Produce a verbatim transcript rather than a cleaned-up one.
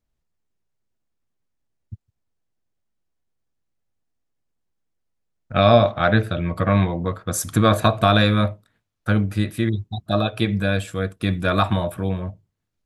اه عارفها المكرونه المبكبكه، بس بتبقى تحط عليها ايه بقى؟ طيب في في بيتحط عليها كبده، شويه كبده، لحمه مفرومه.